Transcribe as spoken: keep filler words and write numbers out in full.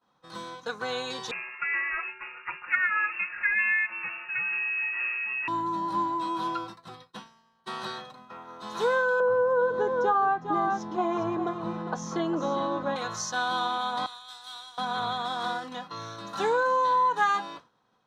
The rage. Through the darkness came a single ray of sun. Through